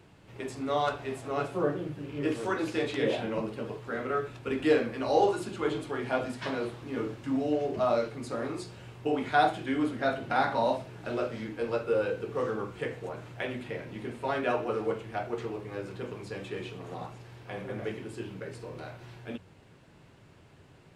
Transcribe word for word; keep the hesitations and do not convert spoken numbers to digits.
It's not, it's not it's for an it's for an instantiation yeah. on the template parameter. But again, in all of the situations where you have these kind of you know dual uh, concerns, what we have to do is we have to back off and let the and let the, the programmer pick one. And you can. You can find out whether what you have what you're looking at is a template instantiation or not, and, and make a decision based on that. And